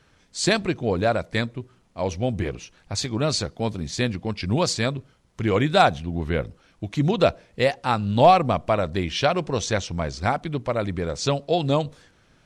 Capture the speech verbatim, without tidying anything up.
sempre com olhar atento aos bombeiros. A segurança contra incêndio continua sendo prioridade do governo. O que muda é a norma para deixar o processo mais rápido para a liberação ou não